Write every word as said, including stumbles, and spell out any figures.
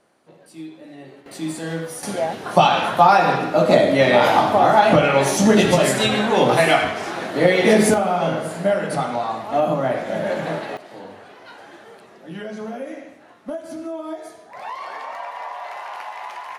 Two and then two serves. Yeah. Five. Five. Okay. Yeah. yeah. Wow. All right. But it'll switch. Interesting rules. I know. Very interesting. It's uh, maritime law. Oh right. Are you guys ready? Make some noise.